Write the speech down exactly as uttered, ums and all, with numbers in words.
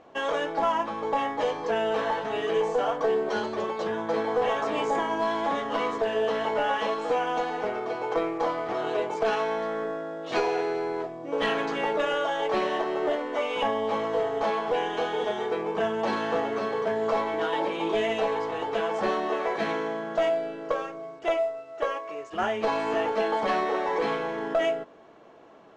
Life seconds.